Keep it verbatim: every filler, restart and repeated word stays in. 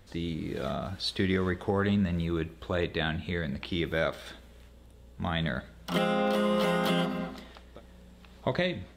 the uh, studio recording, then you would play it down here in the key of F minor. Okay,